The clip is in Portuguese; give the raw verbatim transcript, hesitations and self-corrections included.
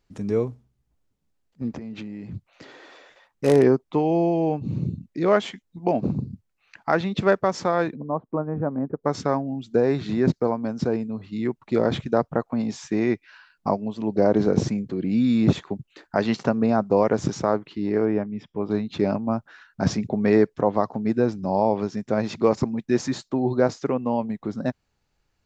entendeu? Entendi. É, eu tô. Eu acho. Bom, a gente vai passar. O nosso planejamento é passar uns dez dias, pelo menos, aí no Rio, porque eu acho que dá para conhecer alguns lugares assim turísticos. A gente também adora, você sabe que eu e a minha esposa a gente ama assim comer, provar comidas novas, então a gente gosta muito desses tours gastronômicos, né?